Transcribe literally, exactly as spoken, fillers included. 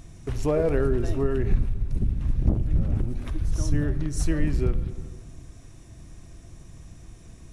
This ladder is where uh, series series of